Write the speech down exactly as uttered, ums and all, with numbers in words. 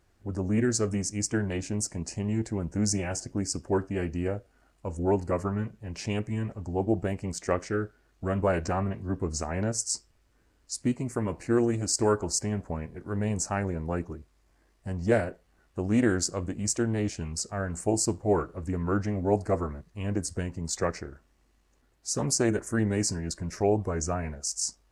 Would the leaders of these Eastern nations continue to enthusiastically support the idea of world government and champion a global banking structure run by a dominant group of Zionists? Speaking from a purely historical standpoint, it remains highly unlikely. And yet, the leaders of the Eastern nations are in full support of the emerging world government and its banking structure. Some say that Freemasonry is controlled by Zionists.